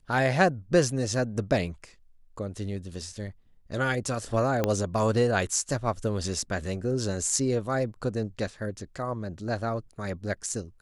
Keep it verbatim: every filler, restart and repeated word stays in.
"I had business at the bank," continued the visitor, "and I thought while I was about it I'd step up to Missus Pettingill's and see if I couldn't get her to come and let out my black silk.